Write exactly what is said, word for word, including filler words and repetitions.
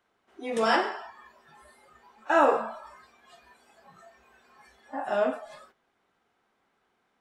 You won? Oh. Uh-oh.